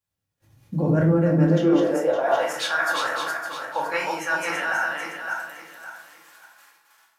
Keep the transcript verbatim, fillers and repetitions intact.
Gobernuaren berreskuratzea garaiz esan zuen, hogei izan zirela.